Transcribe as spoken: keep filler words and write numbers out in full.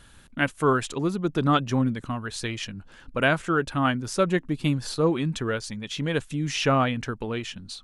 At first, Elizabeth did not join in the conversation, but after a time the subject became so interesting that she made a few shy interpolations.